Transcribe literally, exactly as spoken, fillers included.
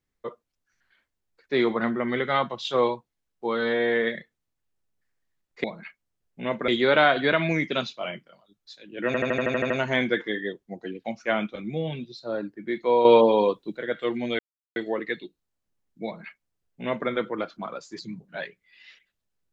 Te digo, por ejemplo, a mí lo que me pasó fue que, bueno, uno apre- yo era, yo era muy transparente, ¿vale? O sea, yo era una, una- una gente que, que como que yo confiaba en todo el mundo, ¿sabes? El típico, tú crees que todo el mundo es igual que tú. Bueno, uno aprende por las malas, dicen por ahí.